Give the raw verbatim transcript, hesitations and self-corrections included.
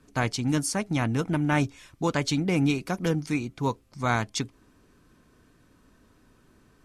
tài chính ngân sách nhà nước năm nay, Bộ Tài chính đề nghị các đơn vị thuộc và trực